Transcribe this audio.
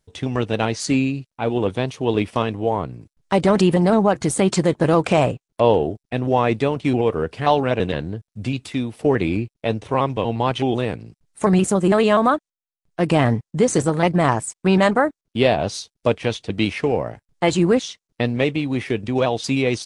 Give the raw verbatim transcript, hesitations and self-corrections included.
tumor that I see, I will eventually find one. I don't even know what to say to that, but okay. Oh, and why don't you order calretinin, D two forty, and thrombomodulin? For mesothelioma? Again, this is a lead mass, remember? Yes, but just to be sure. As you wish. And maybe we should do L C As